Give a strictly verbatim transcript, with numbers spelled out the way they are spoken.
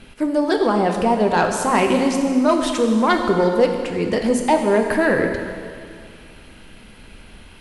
From the little I have gathered outside, it is the most remarkable victory that has ever occurred.